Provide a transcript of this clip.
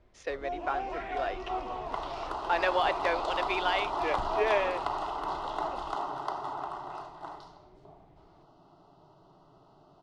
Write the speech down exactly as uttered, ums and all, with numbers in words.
So many fans would be like, I know what I don't want to be like. Yeah. yeah.